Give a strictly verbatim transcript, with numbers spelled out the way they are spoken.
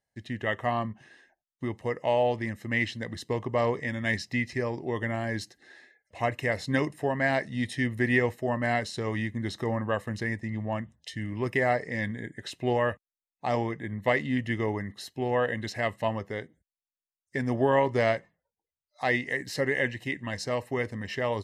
institute dot com. We'll put all the information that we spoke about in a nice detailed, organized podcast note format, YouTube video format, so you can just go and reference anything you want to look at and explore. I would invite you to go and explore and just have fun with it. In the world that I started educating myself with, and Michelle is